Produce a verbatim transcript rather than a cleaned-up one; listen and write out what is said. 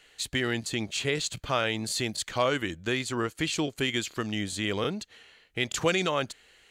experiencing chest pain since COVID. These are official figures from New Zealand. In twenty nineteen,